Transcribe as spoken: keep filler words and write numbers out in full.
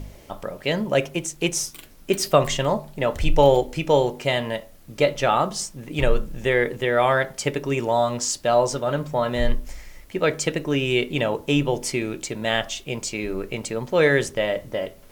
not broken. Like it's it's it's functional. You know, people people can get jobs. You know, there there aren't typically long spells of unemployment. People are typically, you know, able to to match into into employers that that